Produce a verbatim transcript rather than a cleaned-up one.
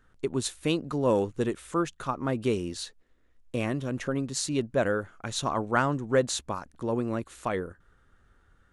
It was faint glow that at first caught my gaze, and, on turning to see it better, I saw a round red spot glowing like fire.